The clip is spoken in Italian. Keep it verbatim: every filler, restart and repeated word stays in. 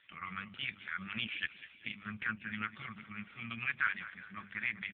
Roma anch'io, se ammonisce in mancanza di un accordo con il Fondo monetario che sbloccherebbe